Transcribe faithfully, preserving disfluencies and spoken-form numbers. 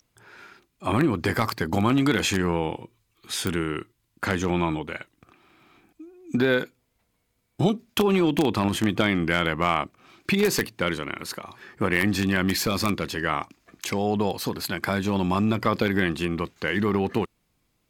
あまりにもでかくてごまんにんぐらい収容する会場なので、で本当に音を楽しみたいんであれば ピーエー 席ってあるじゃないですか。いわゆるエンジニアミキサーさんたちがちょうどそうですね会場の真ん中あたりぐらいに陣取っていろいろ音を